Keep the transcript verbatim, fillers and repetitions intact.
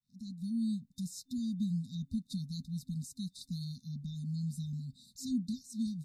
that very disturbing uh, picture that was being sketched there uh, by Nomzamo. So does you have